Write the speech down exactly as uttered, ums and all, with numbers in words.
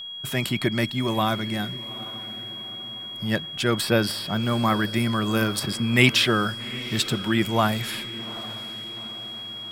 think he could make you alive again. And yet Job says, I know my Redeemer lives. His nature is to breathe life.